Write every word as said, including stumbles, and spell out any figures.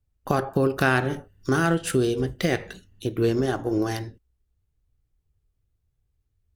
Kot pol kare maro cwer matek i dwe me abungwen.